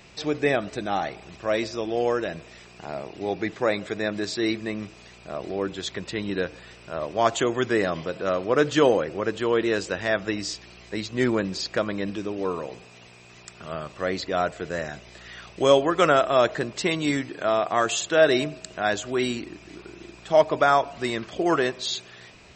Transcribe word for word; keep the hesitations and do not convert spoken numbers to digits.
with them tonight. Praise the Lord, and uh, we'll be praying for them this evening. Uh, Lord, just continue to uh, watch over them. But uh, what a joy, what a joy it is to have these these new ones coming into the world. Uh, praise God for that. Well, we're going to uh, continue uh, our study as we talk about the importance